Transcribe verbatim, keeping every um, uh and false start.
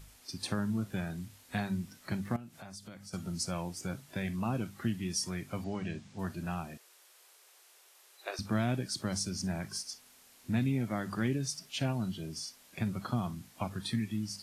to turn within and confront aspects of themselves that they might have previously avoided or denied. As Brad expresses next, many of our greatest challenges can become opportunities